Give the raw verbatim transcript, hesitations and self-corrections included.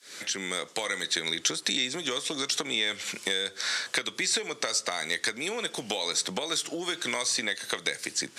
poremećajem ličnosti je između ostalog zato što mi je, kad opisujemo ta stanja, kad mi imamo neku bolest, bolest uvek nosi nekakav deficit.